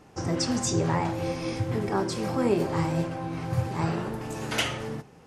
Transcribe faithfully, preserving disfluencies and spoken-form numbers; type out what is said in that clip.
的聚集来恩膏聚会来来